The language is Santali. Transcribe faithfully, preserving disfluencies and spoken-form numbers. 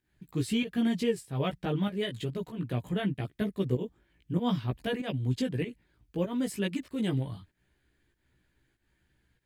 ᱠᱩᱥᱤᱭᱟᱜ ᱠᱟᱱᱟ ᱡᱮ ᱥᱟᱣᱟᱨ ᱛᱟᱞᱢᱟ ᱨᱮᱭᱟᱜ ᱡᱚᱛᱚᱠᱷᱚᱱ ᱜᱟᱹᱠᱷᱩᱲᱟᱱ ᱰᱟᱠᱛᱟᱨ ᱠᱚᱫᱚ ᱱᱚᱶᱟ ᱦᱟᱯᱛᱟ ᱨᱮᱭᱟᱜ ᱢᱩᱪᱟᱹᱫ ᱨᱮ ᱯᱚᱨᱟᱢᱮᱥ ᱞᱟᱹᱜᱤᱫ ᱠᱚ ᱧᱟᱢᱚᱜᱼᱟ ᱾